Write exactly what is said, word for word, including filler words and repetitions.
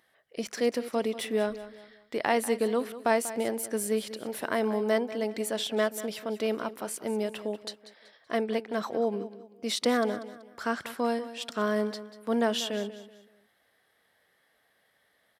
Ich trete vor die Tür. Die eisige Luft beißt mir ins Gesicht und für einen Moment lenkt dieser Schmerz mich von dem ab, was in mir tobt. Ein Blick nach oben, die Sterne, prachtvoll, strahlend, wunderschön.